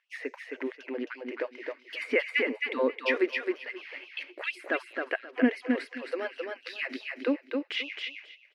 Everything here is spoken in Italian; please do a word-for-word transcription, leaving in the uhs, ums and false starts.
l'ultimo di Pindito, che si è tenuto giovedì, e questa volta la risposta alla domanda chi ha vinto